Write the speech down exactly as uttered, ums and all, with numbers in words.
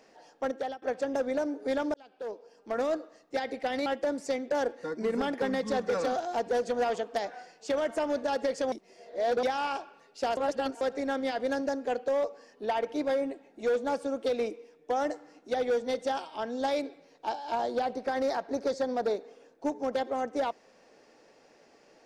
पण त्याला प्रचंड विलंब विलंब लागतो, म्हणून त्या ठिकाणी टर्म सेंटर निर्माण करण्याची अध्यक्ष अध्यक्षांची आवश्यकता आहे. शेवटचा मुद्दा अध्यक्ष, या शासनाच्या वतीने मी अभिनंदन करतो, लाडकी बहीण योजना सुरू केली, पण या योजनेच्या ऑनलाईन या ठिकाणी ऍप्लिकेशन मध्ये खूप मोठ्या प्रमाणात